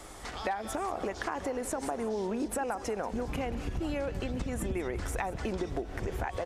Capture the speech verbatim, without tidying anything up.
Dancehall. Le Cartel is somebody who reads a lot, you know. You can hear in his lyrics and in the book the fact that